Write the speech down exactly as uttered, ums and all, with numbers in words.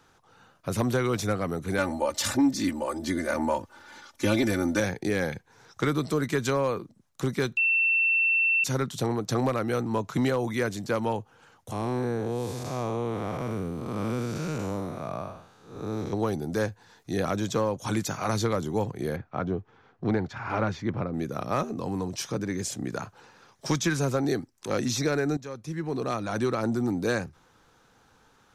한 삼, 사 개월 지나가면 그냥 뭐 찬지 뭔지 그냥 뭐 그냥이 되는데, 예. 그래도 또 이렇게 저, 그렇게 차를 또 장만, 장만하면 뭐 금이야 오기야 진짜 뭐, 광, 경우가 있는데, 예. 아주 저 관리 잘 하셔가지고, 예. 아주 운행 잘 하시기 바랍니다. 너무너무 축하드리겠습니다. 구칠사사 님, 아, 이 시간에는 저 티비 보느라 라디오를 안 듣는데,